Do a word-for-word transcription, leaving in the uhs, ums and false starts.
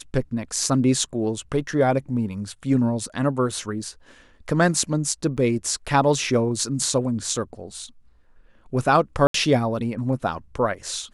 picnics, Sunday schools, patriotic meetings, funerals, anniversaries, commencements, debates, cattle shows, and sewing circles, without partiality and without price.